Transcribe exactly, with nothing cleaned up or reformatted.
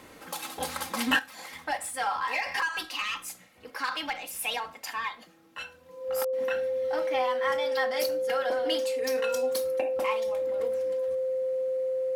But so, you're a copycat. You copy what I say all the time. Okay, I'm adding my baking soda. Me too. Adding more.